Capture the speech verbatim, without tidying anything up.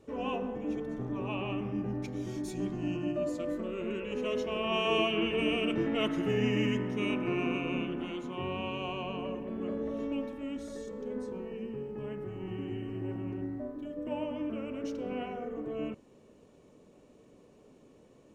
Traurig und krank, sie ließen fröhlich erschallen, erquickenden Gesang. Und wüssten sie, mein Wehe, die goldenen Sterne